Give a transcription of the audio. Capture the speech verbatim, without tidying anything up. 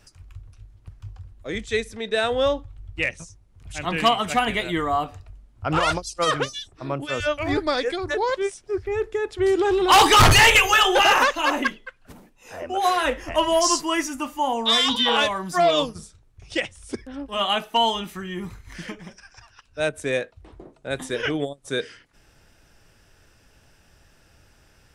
Are you chasing me down, Will? Yes. I'm, I'm, I'm trying to get that. you, Rob. I'm not. I'm unfrozen. I'm unfrozen. Will, oh my god! What? You can't catch me. La, la, la. Oh god! Dang it, Will! Why? Why? Of all the places to fall, right into your arms, Will. Yes. Well, I've fallen for you. That's it. That's it. Who wants it?